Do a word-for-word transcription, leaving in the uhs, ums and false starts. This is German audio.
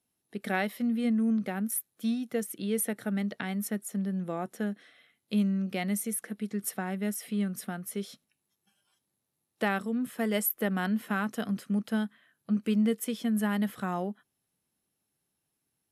begreifen wir nun ganz die das Ehesakrament einsetzenden Worte in Genesis Kapitel zwei, Vers vierundzwanzig. Darum verlässt der Mann Vater und Mutter und bindet sich an seine Frau,